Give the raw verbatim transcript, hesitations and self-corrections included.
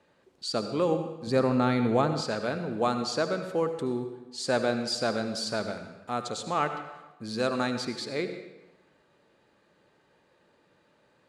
Sa Globe, zero nine one seven one seven four two seven seven seven. At sa Smart, zero nine six eight